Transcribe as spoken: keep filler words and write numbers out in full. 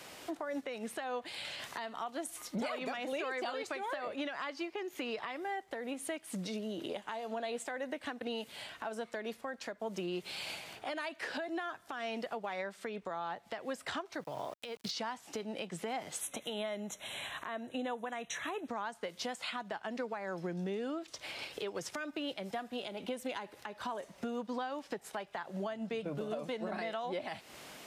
important thing. So um, I'll just tell yeah, you my story really quick. Story. So, you know, as you can see, I'm a thirty-six G. I, when I started the company, I was a thirty-four triple D, and I could not find a wire-free bra that was comfortable. It just didn't exist. And, um, you know, when I tried bras that just had the underwire removed, it was frumpy and dumpy, and it gives me, I, I call it boob loaf. It's like that one big boob, boob in right. the middle. Yeah.